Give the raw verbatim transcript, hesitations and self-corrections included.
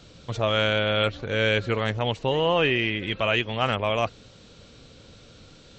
Vamos a ver eh, si organizamos todo y, y para allí con ganas, la verdad.